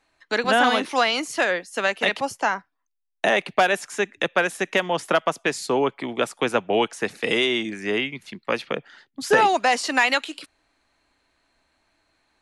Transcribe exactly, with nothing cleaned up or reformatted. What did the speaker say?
Agora que você não, é um influencer, você vai querer é que, postar. É, que parece que você, parece que você quer mostrar pras pessoas que, as coisas boas que você fez, e aí, enfim, pode... Não sei. Não, o Best Nine é o que...